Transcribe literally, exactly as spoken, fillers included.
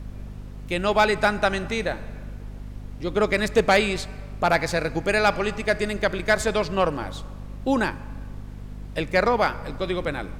que no vale tanta mentira. Yo creo que en este país, para que se recupere la política, tienen que aplicarse dos normas. Una, el que roba, el Código Penal.